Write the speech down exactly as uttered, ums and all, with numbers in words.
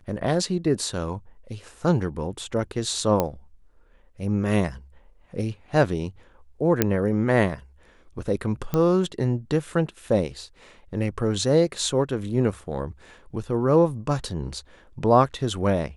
and as he did so, a thunderbolt struck his soul. A man, a heavy, ordinary man, with a composed, indifferent face, in a prosaic sort of uniform, with a row of buttons, blocked his way.